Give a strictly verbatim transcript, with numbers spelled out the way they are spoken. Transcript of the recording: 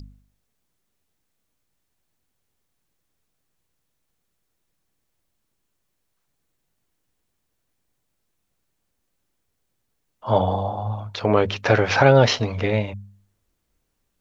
어, 정말 기타를 사랑하시는 게